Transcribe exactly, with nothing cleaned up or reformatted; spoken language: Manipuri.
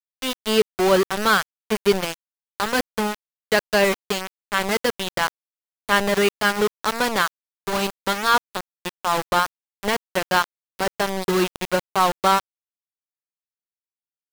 ꯒꯤ ꯕꯣꯜ ꯑꯃ ꯁꯤꯖꯤꯟꯅꯩ ꯑꯃꯁꯨꯡ ꯆꯀꯔꯁꯤꯡ ꯁꯥꯟꯅꯗꯕꯤꯗ ꯁꯥꯟꯅꯔꯣꯏ ꯀꯥꯡꯂꯨꯞ ꯑꯃꯅ ꯄꯣꯏꯟꯠ ꯃꯉꯥ ꯐꯪꯗ꯭ꯔꯤ ꯐꯥꯎꯕ ꯅꯠꯇ꯭ꯔꯒ ꯃꯇꯝ ꯂꯣꯏꯗ꯭ꯔꯤꯕ ꯐꯥꯎꯕ